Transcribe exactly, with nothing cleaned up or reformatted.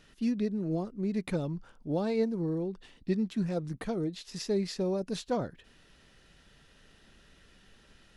If you didn't want me to come, why in the world didn't you have the courage to say so at the start?